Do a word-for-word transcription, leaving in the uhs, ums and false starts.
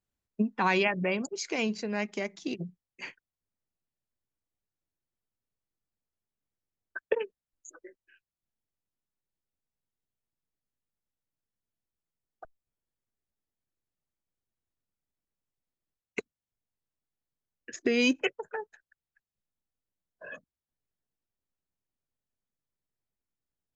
Então, aí é bem mais quente, né, que aqui. Sim.